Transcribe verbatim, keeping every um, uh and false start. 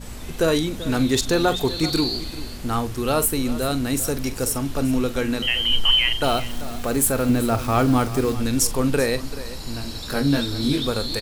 ತಾಯಿ ನಮಗೆಷ್ಟೆಲ್ಲ ಕೊಟ್ಟಿದ್ರು ನಾವು ದುರಾಸೆಯಿಂದ ನೈಸರ್ಗಿಕ ಸಂಪನ್ಮೂಲಗಳನ್ನೆಲ್ಲ ಪರಿಸರನ್ನೆಲ್ಲ ಹಾಳು ಮಾಡ್ತಿರೋದು ನೆನೆಸ್ಕೊಂಡ್ರೆ ನನ್ನ ಕಣ್ಣಲ್ಲಿ ನೀರು ಬರುತ್ತೆ.